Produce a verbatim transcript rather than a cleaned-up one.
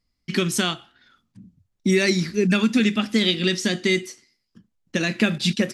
comme ça. Et là, il- Naruto, il est par terre, il relève sa tête. T'as la cape du quatre